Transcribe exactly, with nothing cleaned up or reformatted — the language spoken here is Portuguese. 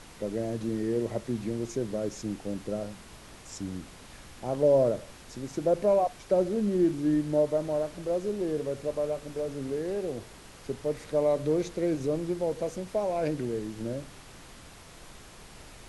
Para ganhar dinheiro, rapidinho você vai se encontrar, sim. Agora, se você vai para lá, para os Estados Unidos, e mo- vai morar com brasileiro, vai trabalhar com brasileiro, você pode ficar lá dois, três anos e voltar sem falar inglês, né?